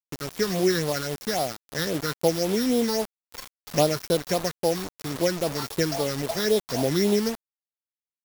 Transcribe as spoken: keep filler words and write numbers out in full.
situación muy desbalanceada, ¿eh? Entonces, como mínimo, van a ser chapas con cincuenta por ciento de mujeres, como mínimo,